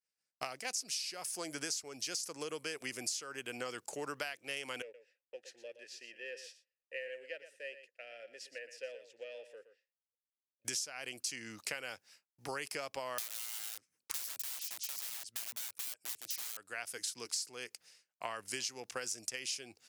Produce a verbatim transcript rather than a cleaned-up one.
Uh, got some shuffling to this one just a little bit. We've inserted another quarterback name. I know folks love to see this. And we got to thank uh, Miss Mansell as well for deciding to kind of break up our uh, presentation. She's always been about that, making sure our graphics look slick. Our visual presentation